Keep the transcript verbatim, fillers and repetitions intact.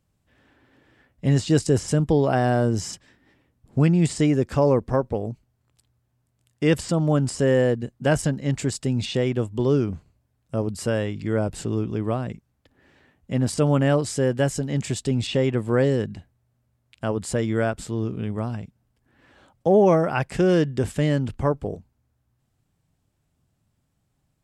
And it's just as simple as when you see the color purple, if someone said, that's an interesting shade of blue, I would say, you're absolutely right. And if someone else said, that's an interesting shade of red, I would say, you're absolutely right. Or I could defend purple.